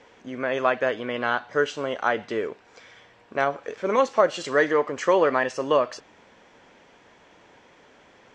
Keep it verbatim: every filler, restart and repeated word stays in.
You may like that, you may not. Personally, I do. Now, for the most part, it's just a regular controller minus the looks.